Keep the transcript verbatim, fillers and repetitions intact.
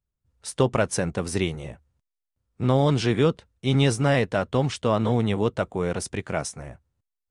сто процентов зрения. Но он живет и не знает о том, что оно у него такое распрекрасное.